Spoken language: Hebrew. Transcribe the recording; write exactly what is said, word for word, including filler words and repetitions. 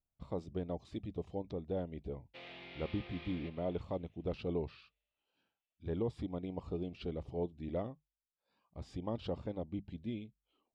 היחס בין האוקסיפיטו-פרונטל דיאמיטר ל-בי פי די הוא מעל אחת נקודה שלוש ללא סימנים אחרים של הפרעות גדילה, הסימן שאכן ה-בי פי די